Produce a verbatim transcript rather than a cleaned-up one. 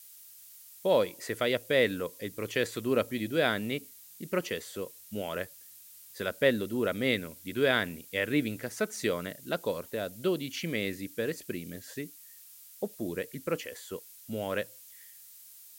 Poi, se fai appello e il processo dura più di due anni, il processo muore. Se l'appello dura meno di due anni e arrivi in Cassazione, la Corte ha dodici mesi per esprimersi, oppure il processo muore.